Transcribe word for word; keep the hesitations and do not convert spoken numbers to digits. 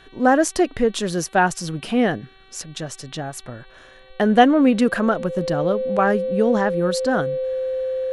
"Let us take pictures as fast as we can," suggested Jasper. "And then when we do come up with Adela, why, you'll have yours done."